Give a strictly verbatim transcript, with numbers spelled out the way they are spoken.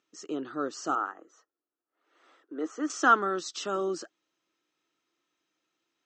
in her size. Missus Summers chose